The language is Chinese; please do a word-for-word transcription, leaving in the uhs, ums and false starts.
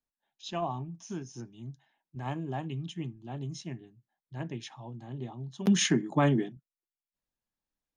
萧昂，字子明，南兰陵郡兰陵县人，南北朝南梁宗室与官员。